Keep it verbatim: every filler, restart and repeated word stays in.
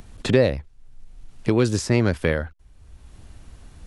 Today, it was the same affair.